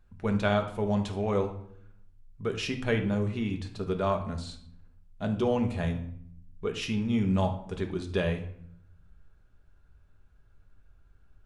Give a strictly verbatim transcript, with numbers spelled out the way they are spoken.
went out for want of oil, but she paid no heed to the darkness. And dawn came, but she knew not that it was day.